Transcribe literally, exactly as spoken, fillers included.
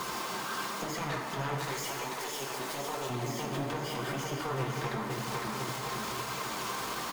Es el actual presidente ejecutivo del Instituto Geofísico del Perú.